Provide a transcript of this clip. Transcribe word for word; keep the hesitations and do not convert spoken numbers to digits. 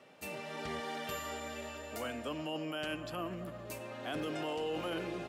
When the momentum and the moment